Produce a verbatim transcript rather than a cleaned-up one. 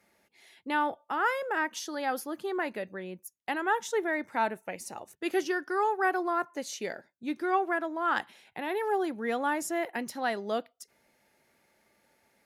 Now, I'm actually, I was looking at my Goodreads, and I'm actually very proud of myself because your girl read a lot this year. Your girl read a lot, and I didn't really realize it until I looked